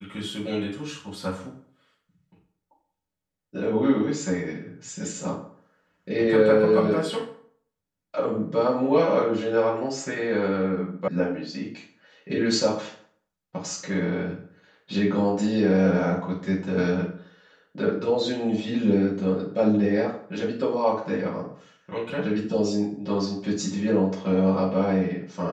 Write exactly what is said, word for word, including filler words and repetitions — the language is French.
quelques secondes et tout, je trouve ça fou. Heu, oui, oui, c'est c'est ça Et et toi, tu as quoi comme heu, passion? heu, bah, moi, heu, généralement, c'est, heu, bah, la musique et le surf parce que j'ai grandi, heu, à côté de de dans une ville, heu, de balnéaire. J'habite au Maroc d'ailleurs, hein. OK. J'habite dans une dans une petite ville entre Rabat et enfin